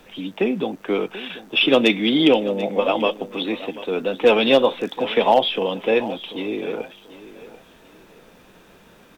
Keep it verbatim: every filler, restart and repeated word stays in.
activité. Donc, euh, de fil en aiguille, on, on, voilà, on m'a proposé cette, d'intervenir dans cette conférence sur un thème qui est... Euh,